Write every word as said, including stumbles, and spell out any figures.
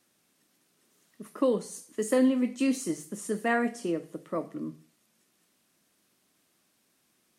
Of course, this only reduces the severity of the problem.